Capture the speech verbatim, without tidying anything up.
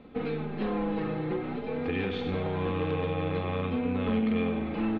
Треснула, однако,